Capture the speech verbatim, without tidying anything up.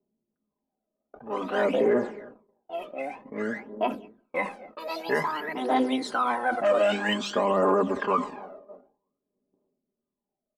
We'll grab here. Here. Here. Here. And then reinstall our rubber plug. And then reinstall our rubber plug.